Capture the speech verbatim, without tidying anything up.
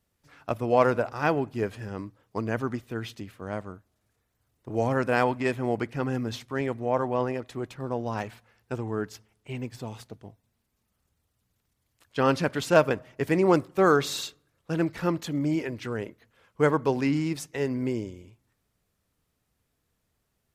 of the water that I will give him will never be thirsty forever. The water that I will give him will become him a spring of water welling up to eternal life. In other words, inexhaustible. John chapter seven, if anyone thirsts, let him come to me and drink. Whoever believes in me,